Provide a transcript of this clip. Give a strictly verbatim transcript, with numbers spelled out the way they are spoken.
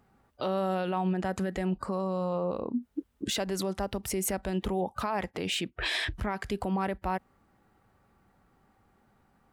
la un moment dat vedem că și-a dezvoltat obsesia pentru o carte și practic o mare parte